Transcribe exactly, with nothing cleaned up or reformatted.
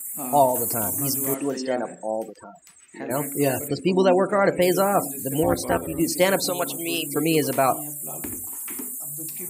um, all the time. He's doing stand-up all the time. You know? Yeah. Those people that work hard, it pays off. The more stuff you do, stand-up so much for me, for me is about